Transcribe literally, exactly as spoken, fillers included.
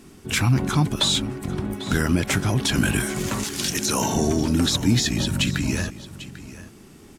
Electronic compass, barometric altimeter. It's a whole new species of G P S.